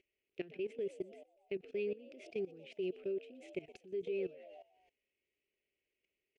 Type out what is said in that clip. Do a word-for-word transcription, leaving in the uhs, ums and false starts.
Dantes listened and plainly distinguished the approaching steps of the jailer.